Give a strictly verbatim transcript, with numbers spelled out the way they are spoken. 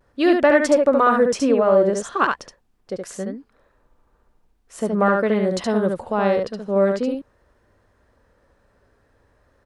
You had better take Mamma her tea while it is hot, Dickson, said Margaret in a tone of quiet authority.